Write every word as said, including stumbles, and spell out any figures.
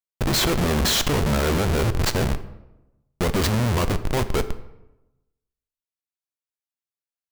It is certainly an extraordinary letter, he said. What does he mean by the portrait?